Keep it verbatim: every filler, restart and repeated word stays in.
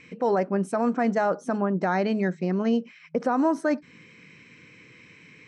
People, like when someone finds out someone died in your family, it's almost like